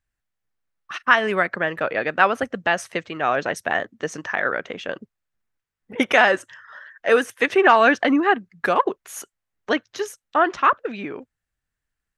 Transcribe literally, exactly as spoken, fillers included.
Highly recommend Goat Yoga. That was like the best fifteen dollars I spent this entire rotation. Because it was fifteen dollars and you had goats like just on top of you.